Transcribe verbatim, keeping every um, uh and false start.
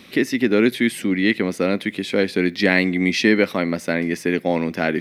کسی که داره توی سوریه که مثلا توی کشورش داره جنگ میشه بخوایم مثلا یه سری قانون تعریف